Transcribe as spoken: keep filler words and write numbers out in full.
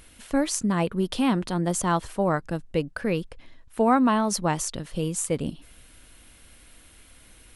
First night we camped on the South Fork of Big Creek, four miles west of Hays City.